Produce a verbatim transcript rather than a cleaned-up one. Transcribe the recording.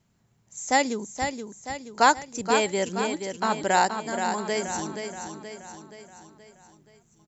салют, салют, салют, как тебя вернуть обратно в магазин?